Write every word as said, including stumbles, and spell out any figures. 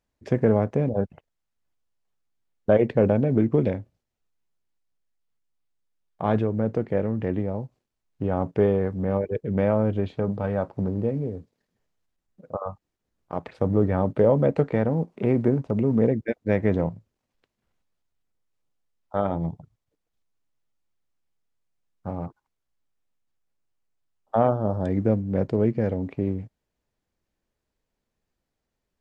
से करवाते हैं ना। लाइट का डन है, बिल्कुल है। आ जाओ, मैं तो कह रहा हूँ दिल्ली आओ। यहाँ पे मैं और मैं और ऋषभ भाई आपको मिल जाएंगे। हाँ, आप सब लोग यहाँ पे आओ, मैं तो कह रहा हूँ एक दिन सब लोग मेरे घर रह के जाओ। हाँ हाँ हाँ हाँ हाँ, एकदम, मैं तो वही कह रहा हूँ कि